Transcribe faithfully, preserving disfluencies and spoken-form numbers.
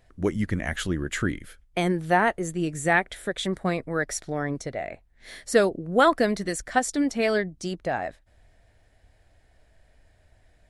what you can actually retrieve. And that is the exact friction point we're exploring today. So welcome to this custom-tailored deep dive.